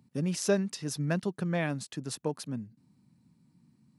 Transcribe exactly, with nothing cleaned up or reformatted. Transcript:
Then he sent his mental commands to the spokesman.